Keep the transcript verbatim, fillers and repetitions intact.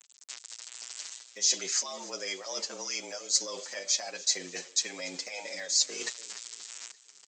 It should be flown with a relatively nose-low pitch attitude to maintain airspeed.